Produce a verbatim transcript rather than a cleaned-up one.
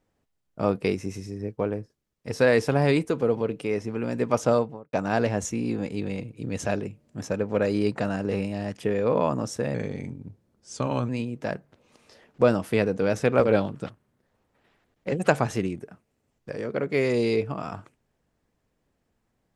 Ok, sí, sí, sí, sé cuál es. Eso, eso las he visto, pero porque simplemente he pasado por canales así y me, y me, y me sale. Me sale por ahí en canales en H B O, no sé, en Sony y tal. Bueno, fíjate, te voy a hacer la pregunta. Esta está facilita. O sea, yo creo que ah,